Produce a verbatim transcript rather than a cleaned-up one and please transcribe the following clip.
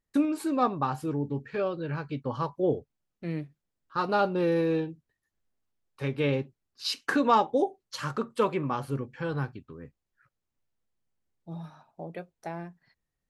슴슴한 맛으로도 표현을 하기도 하고, 음. 하나는 되게 시큼하고 자극적인 맛으로 표현하기도 해. 와, 어렵다.